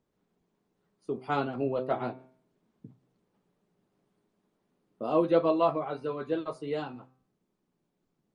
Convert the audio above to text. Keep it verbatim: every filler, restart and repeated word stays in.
سبحانه وتعالى. فأوجب الله عز وجل صيامه